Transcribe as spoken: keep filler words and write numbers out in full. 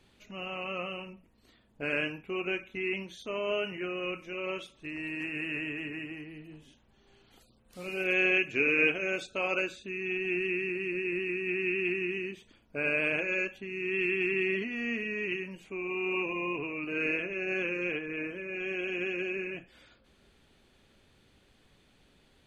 and to the King's Son your justice. Rege stare sis, et insule.